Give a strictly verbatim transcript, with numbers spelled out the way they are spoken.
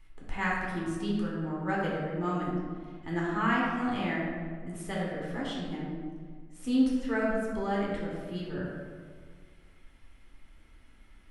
The path became steeper and more rugged every moment, and the high hill air, instead of refreshing him, seemed to throw his blood into a fever.